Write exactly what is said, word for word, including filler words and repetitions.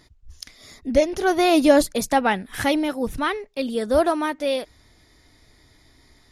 Dentro de ellos estaban Jaime Guzmán, Eliodoro Mate